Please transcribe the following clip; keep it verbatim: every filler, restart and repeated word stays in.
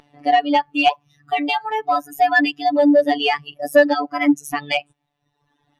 करावी लागतेय. खड्ड्यामुळे बस सेवा देखील बंद झाली आहे असं गावकऱ्यांचं सांगणं आहे.